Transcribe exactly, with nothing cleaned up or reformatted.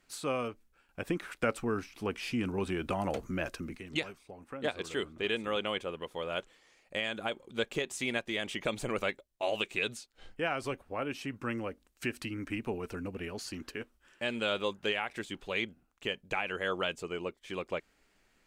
uh, I think that's where like she and Rosie O'Donnell met and became yeah. lifelong friends. Yeah, it's true. They didn't really know each other before that. And I, the kit scene at the end, she comes in with like all the kids. Yeah, I was like, why does she bring like fifteen people with her? Nobody else seemed to. And the the, the actress who played Kit dyed her hair red, so they looked. She looked like